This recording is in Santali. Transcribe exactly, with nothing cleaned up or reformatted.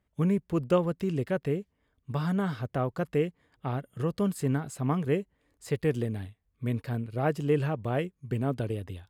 ᱩᱱᱤ ᱯᱚᱫᱽᱫᱟᱵᱚᱛᱤ ᱞᱮᱠᱟᱛᱮ ᱵᱟᱦᱟᱱᱟ ᱦᱟᱛᱟᱣ ᱠᱟᱛᱮ ᱟᱨ ᱨᱚᱛᱚᱱ ᱥᱮᱱᱟᱜ ᱥᱟᱢᱟᱝ ᱨᱮ ᱥᱮᱴᱮᱨ ᱞᱮᱱᱟᱭ, ᱢᱮᱱᱠᱷᱟᱱ ᱨᱟᱡᱽ ᱞᱮᱞᱦᱟ ᱵᱟᱭ ᱵᱮᱱᱟᱣ ᱫᱟᱲᱮᱭᱟᱫᱮᱭᱟ ᱾